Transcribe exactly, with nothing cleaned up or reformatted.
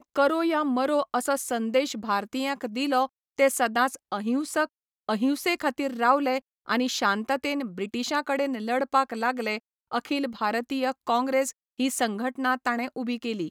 करो या मरो असो संदेश भारतीयांक दिलो ते सदांच अहिंसक, अहिंसे खातीर रावले आनी शांततेन ब्रिटिशां कडेन लडपाक लागले अखिल भारतीय काँग्रेस ही संघटना ताणें उबी केली.